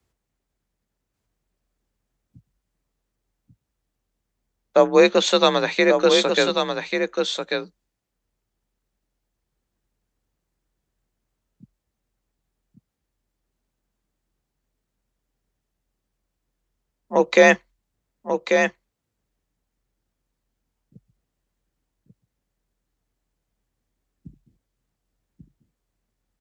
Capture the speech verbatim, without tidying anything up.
طب وايه قصتها؟ ما تحكي لي طب وايه القصة كده. قصتها؟ ما تحكي لي القصة كده. اوكي. اوكي.